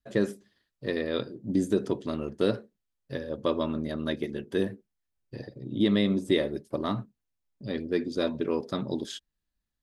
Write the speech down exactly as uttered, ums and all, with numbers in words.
Herkes e, bizde toplanırdı. E, babamın yanına gelirdi. E, yemeğimizi yerdik falan. Öyle de güzel bir ortam oluştu.